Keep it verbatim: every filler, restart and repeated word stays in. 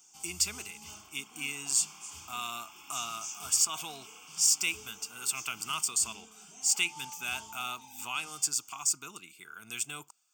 intimidating. It is uh, uh, a subtle statement, uh, sometimes not so subtle, statement that uh, violence is a possibility here, and there's no